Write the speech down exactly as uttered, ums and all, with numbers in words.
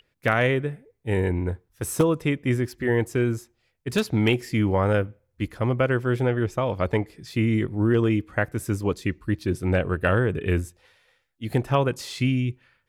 guide and facilitate these experiences. It just makes you want to become a better version of yourself. I think she really practices what she preaches in that regard. Is you can tell that she